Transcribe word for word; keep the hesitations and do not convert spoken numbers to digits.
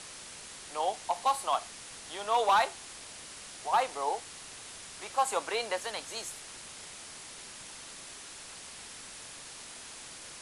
No, of course not. You know why? Why, bro? Because your brain doesn't exist.